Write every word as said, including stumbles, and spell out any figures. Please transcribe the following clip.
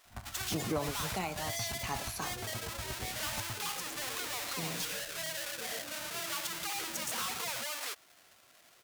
笼盖到其他的范围。对。